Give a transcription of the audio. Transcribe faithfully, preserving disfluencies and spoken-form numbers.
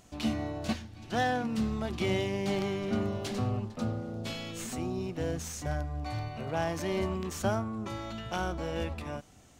them again. See the sun rising some other country.